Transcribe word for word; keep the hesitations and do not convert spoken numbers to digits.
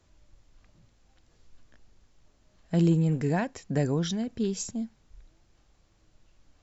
ленинград дорожная песня